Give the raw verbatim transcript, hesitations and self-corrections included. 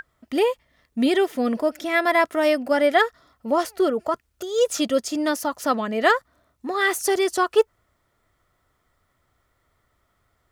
ले मेरो फोनको क्यामेरा प्रयोग गरेर वस्तुहरू कति छिटो चिन्न सक्छ भनेर म आश्चर्यचकित